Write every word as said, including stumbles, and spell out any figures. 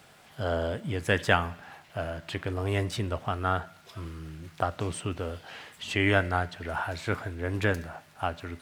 呃，也在讲呃这个《楞严经》的话呢，嗯，大多数的学员呢，就是还是很认真的啊，就是